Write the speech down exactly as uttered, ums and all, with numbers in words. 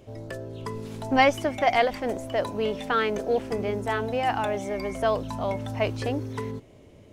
Most of the elephants that we find orphaned in Zambia are as a result of poaching.